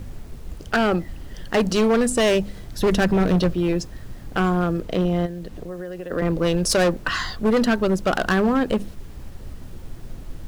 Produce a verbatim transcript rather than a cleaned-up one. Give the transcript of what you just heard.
Um, I do want to say, because we were talking about interviews, um, and we're really good at rambling, so I, we didn't talk about this, but I want, if